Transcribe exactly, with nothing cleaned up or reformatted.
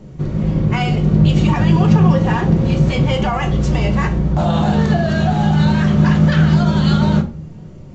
And if you have any more trouble with her, you send her directly to me, okay? Uh.